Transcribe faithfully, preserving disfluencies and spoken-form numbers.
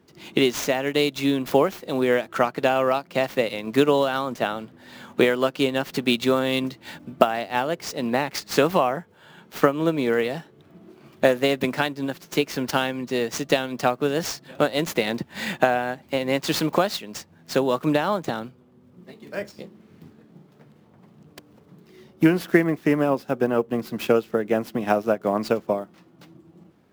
It is Saturday, June fourth, and we are at Crocodile Rock Cafe in good old Allentown. We are lucky enough to be joined by Alex and Max so far from Lemuria. Uh, they have been kind enough to take some time to sit down and talk with us, uh, and stand, uh, and answer some questions. So welcome to Allentown. Thank you. Thanks. Yeah. You and Screaming Females have been opening some shows for Against Me. How's that gone so far?